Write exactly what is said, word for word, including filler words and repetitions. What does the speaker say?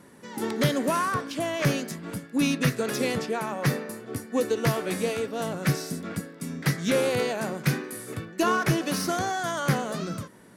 Then why can't we be content, y'all, with the love he gave us? Yeah, God gave his son